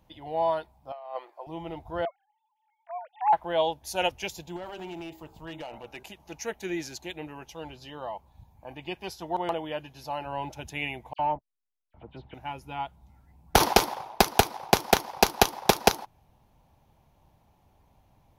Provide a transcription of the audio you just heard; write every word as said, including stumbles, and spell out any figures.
that you want, um, aluminum grill, back rail set up just to do everything you need for three gun. But the key, the trick to these is getting them to return to zero. And to get this to work, we had to design our own titanium column. It just has that.